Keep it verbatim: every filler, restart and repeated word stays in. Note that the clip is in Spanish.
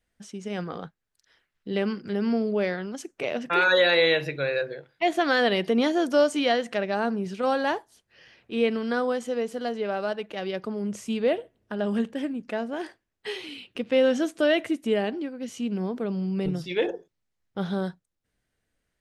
así se llamaba. Lem Lemonware, no sé qué, o sea, ¿qué? Ah, ya, ya, ya sé cuál es. Ya sé. Esa madre, tenía esas dos y ya descargaba mis rolas y en una U S B se las llevaba de que había como un ciber a la vuelta de mi casa. ¿Qué pedo? ¿Esos todavía existirán? Yo creo que sí, ¿no? Pero ¿Un menos. ciber? Ajá.